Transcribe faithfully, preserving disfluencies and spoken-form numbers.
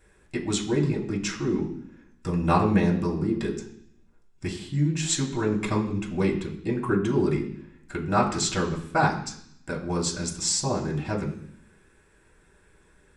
It was radiantly true, though not a man believed it. The huge superincumbent weight of incredulity could not disturb a fact that was as the sun in heaven.